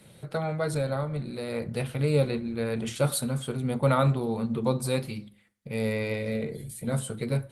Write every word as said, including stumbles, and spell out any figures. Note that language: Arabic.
طبعا بقى زي العوامل الداخلية لل- للشخص نفسه، لازم يكون عنده انضباط ذاتي آه، في نفسه كده.